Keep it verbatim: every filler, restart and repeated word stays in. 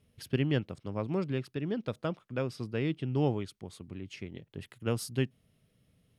экспериментов. Но, возможно, для экспериментов там, когда вы создаете новые способы лечения. То есть, когда вы создаете